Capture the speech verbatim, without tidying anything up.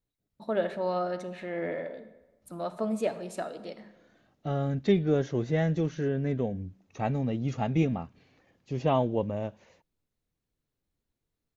或者说就是怎么风险会小一点？嗯，这个首先就是那种传统的遗传病嘛，就像我们